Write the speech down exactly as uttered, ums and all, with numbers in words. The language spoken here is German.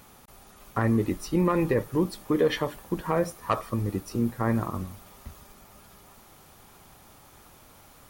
Ein Medizinmann, der Blutsbrüderschaft gutheißt, hat von Medizin keine Ahnung.